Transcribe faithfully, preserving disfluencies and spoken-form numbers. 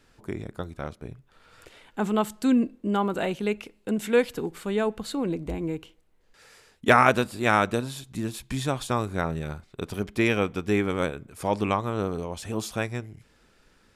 Oké, okay, hij kan gitaar spelen. En vanaf toen nam het eigenlijk een vlucht ook voor jou persoonlijk, denk ik. Ja, dat, ja, dat, is, dat is bizar snel gegaan, ja. Het repeteren, dat deden we vooral de lange, dat was heel streng in.